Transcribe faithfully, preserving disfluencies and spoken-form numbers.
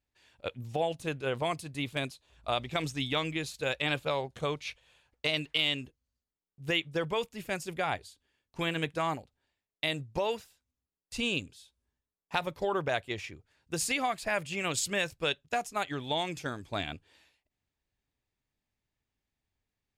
uh, vaulted, uh, vaunted defense, uh, becomes the youngest uh, N F L coach, and and they they're both defensive guys, Quinn and McDonald, and both teams have a quarterback issue. The Seahawks have Geno Smith, but that's not your long-term plan.